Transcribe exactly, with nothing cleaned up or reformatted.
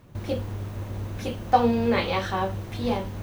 ผิดผิดตรงไหนอะคะพี่แอม